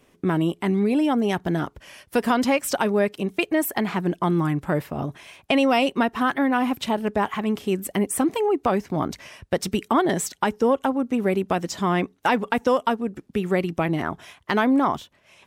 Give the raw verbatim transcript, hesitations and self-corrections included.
money and really on the up and up. For context, I work in fitness and have an online profile. Anyway, my partner and I have chatted about having kids and it's something we both want. But to be honest, I thought I would be ready by the time, I, I thought I would be ready by now, and I'm not.